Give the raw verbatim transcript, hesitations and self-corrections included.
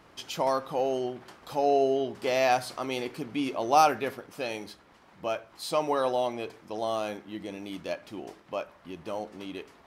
charcoal, coal, gas. I mean, it could be a lot of different things, but somewhere along the, the line, you're going to need that tool, but you don't need it